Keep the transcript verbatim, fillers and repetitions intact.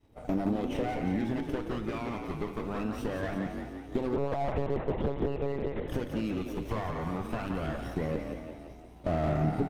And I'm going to try, I'm using a clicker gun up to different range, so I'm going to roll out a clicky, that's the problem, we'll find out, so, um,